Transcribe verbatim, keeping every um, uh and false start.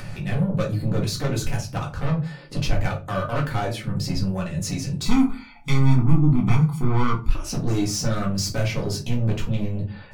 now, but you can go to scotus cast dot com to check out our archives from season one and season two, and we will be back for possibly some specials in between